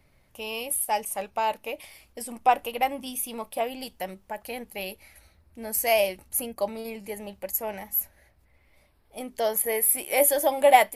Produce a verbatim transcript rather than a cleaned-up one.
que es Salsa al Parque. Es un parque grandísimo que habilitan para que entre, no sé, cinco mil, diez mil personas. Entonces, sí, esos son gratis.